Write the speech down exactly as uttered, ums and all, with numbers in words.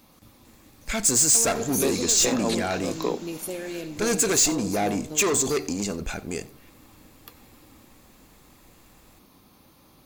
它只是散户的一个心理压力，但是这个心理压力就是会影响着盘面。